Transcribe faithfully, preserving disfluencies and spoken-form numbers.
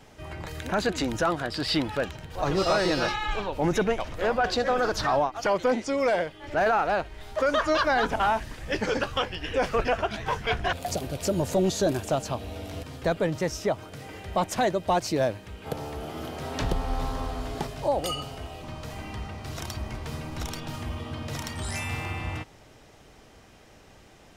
他是紧张还是兴奋？哦，又到店了。我们这边要不要切到那个槽啊？小珍珠嘞，来了来了，珍珠奶茶，有道理。长得这么丰盛啊，杂草，等下被人家笑，把菜都拔起来了。哦。